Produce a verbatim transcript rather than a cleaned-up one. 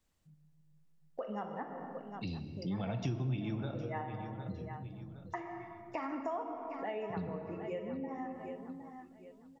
Quậy ngầm đó, quậy ngầm Ừ, đó thì nhưng nó mà nó chưa có người yêu đó. thì à, thì à, càng tốt. Đây là Ừ. một ý kiến à,